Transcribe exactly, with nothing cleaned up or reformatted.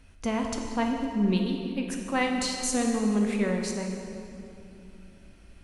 Dare to play with me? Exclaimed Sir Norman furiously.